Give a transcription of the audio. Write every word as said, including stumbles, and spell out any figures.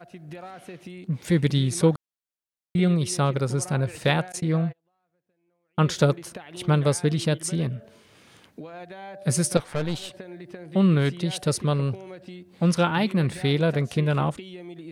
Für die sogenannte Erziehung, ich sage, das ist eine Verziehung, anstatt, ich meine, was will ich erziehen? Es ist doch völlig unnötig, dass man unsere eigenen Fehler den Kindern auf